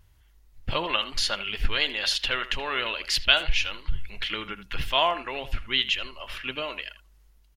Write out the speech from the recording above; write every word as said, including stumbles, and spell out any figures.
Poland's and Lithuania's territorial expansion included the far north region of Livonia.